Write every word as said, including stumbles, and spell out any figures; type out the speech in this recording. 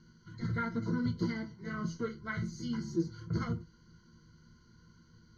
I got the curly cat now straight like Caesar's.